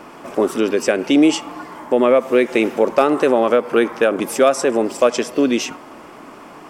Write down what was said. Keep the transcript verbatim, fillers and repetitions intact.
Consiliul Județean Timiș. Vom avea proiecte importante, vom avea proiecte ambițioase, vom face studii și